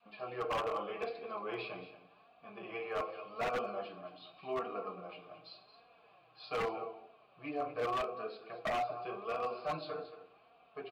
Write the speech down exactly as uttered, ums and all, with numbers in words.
I'll tell you about our latest innovation in the area of level measurements, fluid level measurements. So we have developed this capacitive level sensor, which